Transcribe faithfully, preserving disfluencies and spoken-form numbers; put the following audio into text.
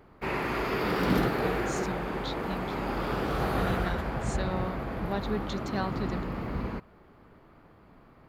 Thanks so much. Thank you, Alina. So, what would you tell to the